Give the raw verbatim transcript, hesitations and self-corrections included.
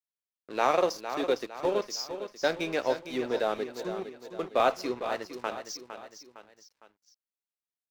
Lars zögerte kurz, dann ging er auf die junge Dame zu und bat sie um einen Tanz.